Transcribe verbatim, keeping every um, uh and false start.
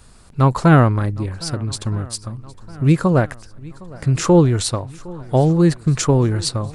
"Now, Clara, my dear," said Mister Murdstone, "recollect. Control yourself. Always control yourself.